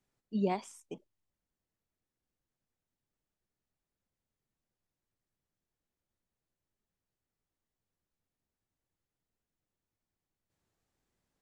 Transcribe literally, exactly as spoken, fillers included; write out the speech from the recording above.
Iya sih.